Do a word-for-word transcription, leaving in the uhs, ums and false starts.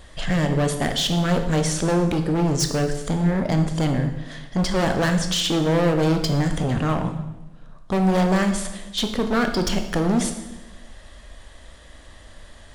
had was that she might by slow degrees grow thinner and thinner, until at last she wore away to nothing at all. Only, alas, she could not detect the least